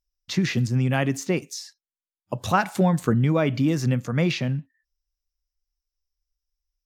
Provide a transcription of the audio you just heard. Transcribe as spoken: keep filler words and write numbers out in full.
institutions in the United States, a platform for new ideas and information,